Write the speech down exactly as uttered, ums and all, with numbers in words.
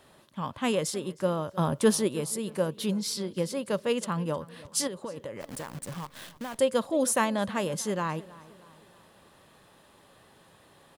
好、哦，他也是一个呃，就是也是一个军师，也是一个非常有智慧的人，这样子哈、哦。那这个户筛呢，他也是来